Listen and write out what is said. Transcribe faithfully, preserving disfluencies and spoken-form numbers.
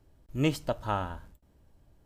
นิสตภา